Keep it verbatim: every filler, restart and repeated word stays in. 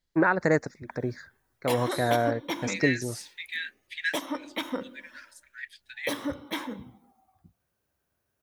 من اعلى ثلاثة في التاريخ، ك ك في كسكيلز مثلا. ناس في كده في ناس بالنسبه لهم ده بيبقى احسن لعيب في التاريخ.